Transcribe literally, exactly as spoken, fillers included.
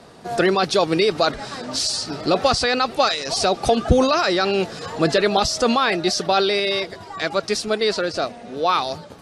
terima job ini, but lepas saya nampak Celcom pula yang menjadi mastermind di sebalik advertisement ni, saya rasa wow.